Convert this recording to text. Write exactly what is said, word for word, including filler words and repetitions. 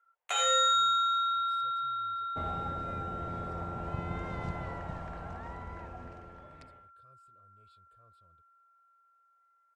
Constant our nation counts on to